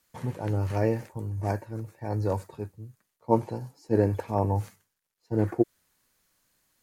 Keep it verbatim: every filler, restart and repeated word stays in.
Auch mit einer Reihe von weiteren Fernsehauftritten konnte Celentano seine Publikum